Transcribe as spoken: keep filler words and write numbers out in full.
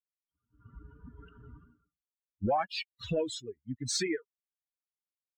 Watch closely. You can see it